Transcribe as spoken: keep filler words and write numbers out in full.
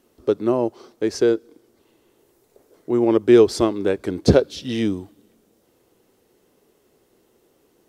But no, they said, we want to build something that can touch you